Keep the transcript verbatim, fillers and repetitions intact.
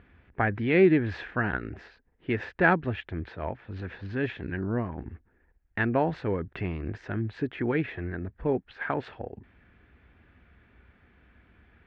By the aid of his friends, he established himself as a physician in Rome, and also obtained some situation in the Pope's household.